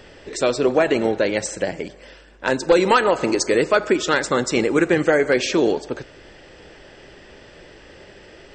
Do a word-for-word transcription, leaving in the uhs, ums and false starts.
Because I was at a wedding all day yesterday. And, well, you might not think it's good. If I preached on Acts nineteen, it would have been very, very short, because